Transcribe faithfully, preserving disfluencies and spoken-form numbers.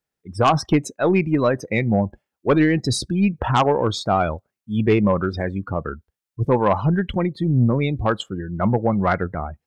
exhaust kits, L E D lights, and more. Whether you're into speed, power, or style, eBay Motors has you covered. With over one hundred twenty-two million parts for your number one ride or die.